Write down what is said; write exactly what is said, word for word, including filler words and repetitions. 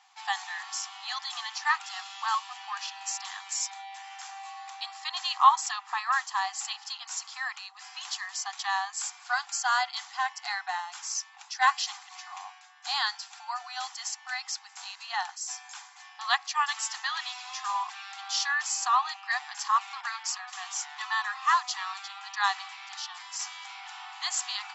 fenders, yielding an attractive, well-proportioned stance. Infiniti also prioritized safety and security with features such as front-side impact airbags, traction control, and four-wheel disc brakes with A B S. Electronic stability control ensures solid grip atop the road surface, no matter how challenging the driving conditions. This vehicle